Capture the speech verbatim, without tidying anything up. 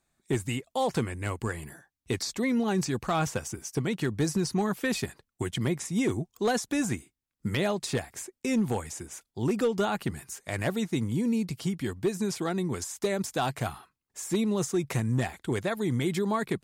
is the ultimate no-brainer. It streamlines your processes to make your business more efficient, which makes you less busy. Mail checks, invoices, legal documents, and everything you need to keep your business running with Stamps dot com. Seamlessly connect with every major marketplace